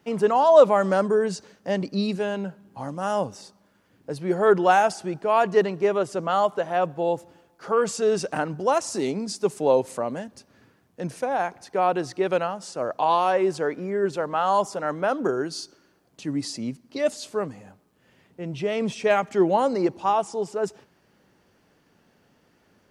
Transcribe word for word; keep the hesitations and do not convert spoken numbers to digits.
and all of our members and even our mouths. As we heard last week, God didn't give us a mouth to have both curses and blessings to flow from it. In fact, God has given us our eyes, our ears, our mouths, and our members to receive gifts from Him. In James chapter one, the apostle says,